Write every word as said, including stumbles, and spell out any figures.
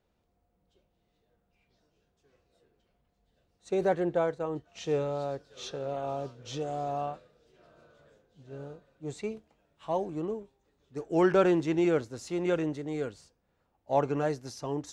Say that entire sound, ch, ch, ja, ja. You see how, you know, the older engineers, the senior engineers organize the sound